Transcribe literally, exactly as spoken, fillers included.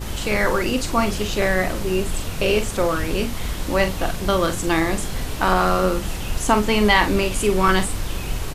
share, we're each going to share at least a story with the listeners of something that makes you want to